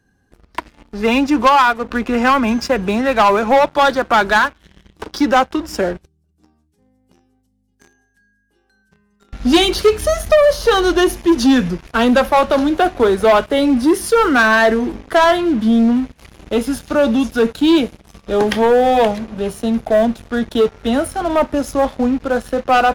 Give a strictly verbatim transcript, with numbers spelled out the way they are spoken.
Vende igual água, porque realmente é bem legal. Errou, pode apagar, que dá tudo certo. Gente, o que, que vocês estão achando desse pedido? Ainda falta muita coisa, ó. Tem dicionário, carimbinho. Esses produtos aqui, eu vou ver se encontro, porque pensa numa pessoa ruim pra separar